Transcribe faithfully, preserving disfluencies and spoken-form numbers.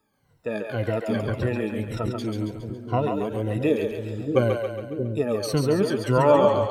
that I got the opportunity to come to Hollywood, and I did. But, you know, so there was a draw